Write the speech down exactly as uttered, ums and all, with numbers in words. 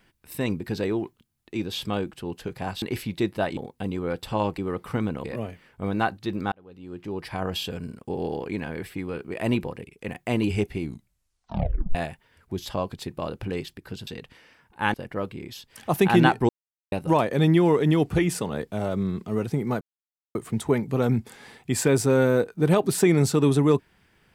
thing because they all either smoked or took acid. If you did that and you were a target, you were a criminal. Yeah. Right. I mean, that didn't matter whether you were George Harrison or, you know, if you were anybody, you know, any hippie uh, was targeted by the police because of it and their drug use. I think and in, that brought together. Right, and in your in your piece on it, um, I read, I think it might be from Twink, but um, he says uh, that helped the scene, and so there was a real